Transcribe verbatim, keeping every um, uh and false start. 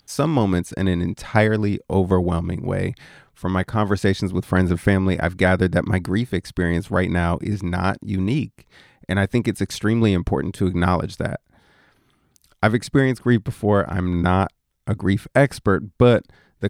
some moments in an entirely overwhelming way. From my conversations with friends and family, I've gathered that my grief experience right now is not unique, and I think it's extremely important to acknowledge that. I've experienced grief before. I'm not a grief expert, but the